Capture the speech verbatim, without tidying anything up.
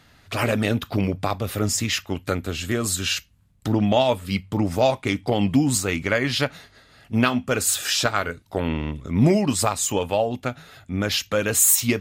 Claramente, como o Papa Francisco tantas vezes promove e provoca e conduz a Igreja, não para se fechar com muros à sua volta, mas para se